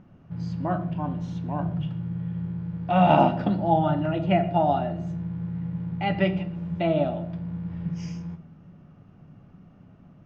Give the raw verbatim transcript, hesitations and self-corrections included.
Smart Thomas Smart. Ugh, come on, and I can't pause. Epic fail.